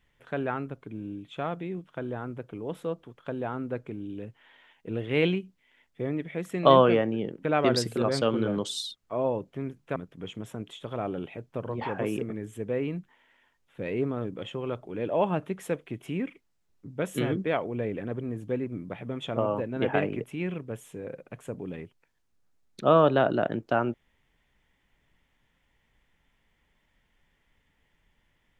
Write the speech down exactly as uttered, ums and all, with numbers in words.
تخلي عندك الشعبي وتخلي عندك الوسط وتخلي عندك ال- الغالي. فاهمني؟ بحيث ان اه، انت يعني تلعب على تمسك الزباين العصاية من كلها. النص. اه تم- ما تبقاش مثلا بتشتغل على الحتة دي الراقية بس من حقيقة. الزباين. فايه ما يبقى شغلك قليل، اه هتكسب كتير بس امم. هتبيع قليل. انا بالنسبة لي بحب امشي على مبدأ اه، ان انا دي ابيع حقيقة. كتير بس اكسب قليل. اه، لا لا، انت عندك